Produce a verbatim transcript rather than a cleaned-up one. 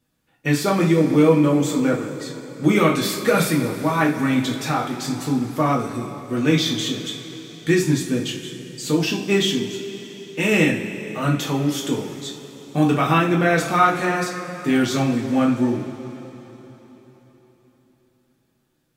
and some of your well-known celebrities. We are discussing a wide range of topics including fatherhood, relationships, business ventures, social issues, and untold stories. On the Behind the Mask podcast, there's only one rule.